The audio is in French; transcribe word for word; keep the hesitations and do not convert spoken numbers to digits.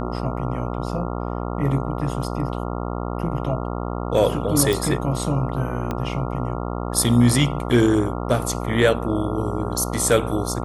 champignons et tout ça, et d'écouter ce style tout, tout le temps, Wow, bon, surtout c'est, lorsqu'il c'est, consomme de- des champignons. c'est une musique euh, particulière pour, euh, spéciale pour ce